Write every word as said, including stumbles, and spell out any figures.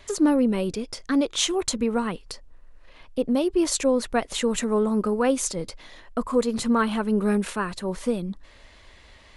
Missus Murray made it, and it's sure to be right. It may be a straw's breadth shorter or longer waisted, according to my having grown fat or thin.